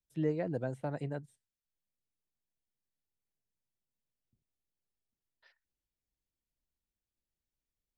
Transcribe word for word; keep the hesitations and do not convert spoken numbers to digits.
gel de ben sana inat